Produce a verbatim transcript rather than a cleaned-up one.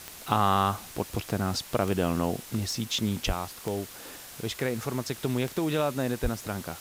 a podpořte nás pravidelnou měsíční částkou. Veškeré informace k tomu, jak to udělat, najdete na stránkách